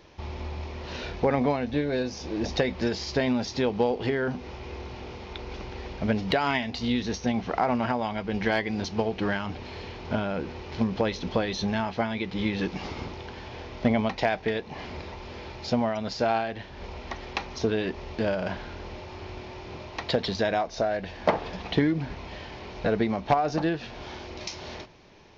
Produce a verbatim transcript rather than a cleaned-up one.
What I'm going to do is, is take this stainless steel bolt here. I've been dying to use this thing for I don't know how long. I've been dragging this bolt around uh, from place to place, and now I finally get to use it. I think I'm going to tap it somewhere on the side so that it uh, touches that outside tube. That'll be my positive.